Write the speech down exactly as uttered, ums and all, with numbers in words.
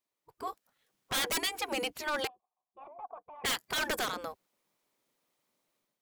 പതിനഞ്ച് മിനിറ്റിനുള്ളിൽ എന്റെ കുട്ടിയുടെ അക്കൗണ്ട് തുറന്നു.